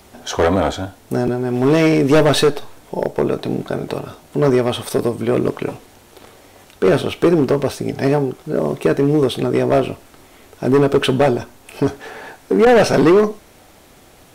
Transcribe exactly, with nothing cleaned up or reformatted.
Σχολεμένος, ε. Ναι, ναι, ναι. Μου λέει, διάβασέ το. Πω, λέω, τι μου κάνει τώρα. Πού να διαβάσω αυτό το βιβλίο ολόκληρο. Πήγα στο σπίτι μου, το είπα στην γυναίκα μου, λέω, και τι μου έδωσε να διαβάζω. Αντί να παίξω μπάλα. Διάβασα λίγο.